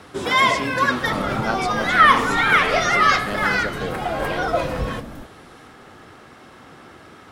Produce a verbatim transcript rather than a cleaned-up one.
seem to be fine, not so much as a whole.